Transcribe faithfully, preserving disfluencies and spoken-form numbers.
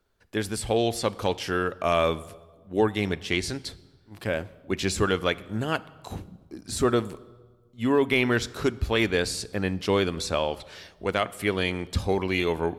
There's this whole subculture of war game adjacent, okay, which is sort of like not sort of Eurogamers could play this and enjoy themselves without feeling totally over